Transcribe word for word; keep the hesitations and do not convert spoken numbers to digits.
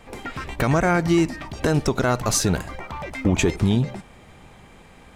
Kamarádi, tentokrát asi ne. Účetní?